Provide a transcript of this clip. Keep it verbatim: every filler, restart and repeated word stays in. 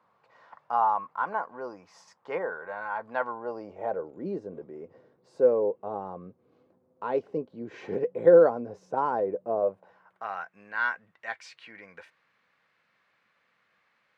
Um, I'm not really scared, and I've never really had a reason to be. So um, I think you should err on the side of uh, not executing the